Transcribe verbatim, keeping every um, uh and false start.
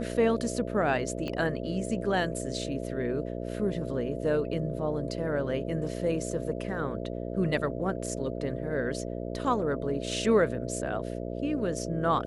failed to surprise the uneasy glances she threw, furtively though involuntarily, in the face of the Count, who never once looked in hers, tolerably sure of himself. He was not